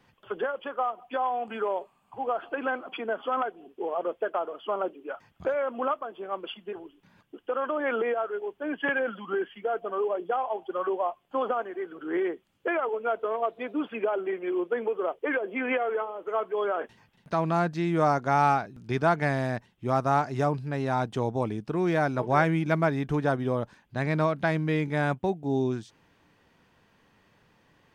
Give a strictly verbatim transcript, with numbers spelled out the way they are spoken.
စကြအဖြစ်ကပြောင်းပြီးတော့ခုက Stateland အဖြစ်နဲ့ဆွမ်းလိုက်ပြီဟိုတော့တက်ကတော့ဆွမ်းလိုက်ပြီဗျအဲမူလပိုင်ရှင်ကမရှိသေးဘူးကျွန်တော်တို့ရဲ့လေယာတွေကိုသိစေတဲ့လူတွေစီကကျွန်တော်တို့ကရောက်အောင်ကျွန်တော်တို့ကစူးစမ်းနေတဲ့လူတွေအဲ့ဒါကကျွန်တော်တို့ကပြည်သူစီကလေမျိုးသိမ့်ဖို့ဆိုတာအဲ့ဒါရည်ရရစကားပြောရတယ်တောင်နာကြီးရွာကဒေသခံရွာသားအယောက်နှစ်ရာကျော်ပေါ့လေသူတို့ရလဝိုင်းပြီးလက်မှတ်ရေးထိုးကြပြီးတော့နိုင်ငံတော်အတိုင်ပင်ခံပုဂ္ဂိုလ်